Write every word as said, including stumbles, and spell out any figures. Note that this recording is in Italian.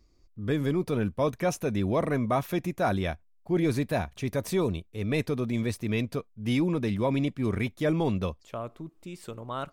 Benvenuto nel podcast di Warren Buffett Italia. Curiosità, citazioni e metodo di investimento di uno degli uomini più ricchi al mondo. Ciao a tutti, sono Marco